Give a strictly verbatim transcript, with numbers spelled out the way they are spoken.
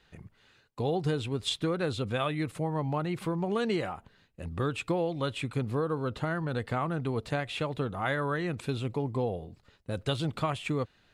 Gold has withstood as a valued form of money for millennia, and Birch Gold lets you convert a retirement account into a tax-sheltered I R A in physical gold. That doesn't cost you a